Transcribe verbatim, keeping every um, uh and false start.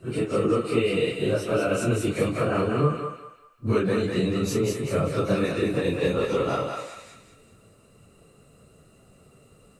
porque todo lo que las palabras significan para uno vuelven y tienen un significado totalmente diferente del otro lado.